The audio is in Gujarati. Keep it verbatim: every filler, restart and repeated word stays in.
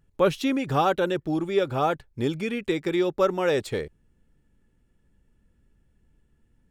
પશ્ચિમી ઘાટ અને પૂર્વીય ઘાટ નીલગિરી ટેકરીઓ પર મળે છે.